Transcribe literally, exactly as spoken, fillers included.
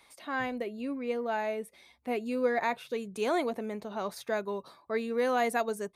time that you realize that you were actually dealing with a mental health struggle or you realize that was a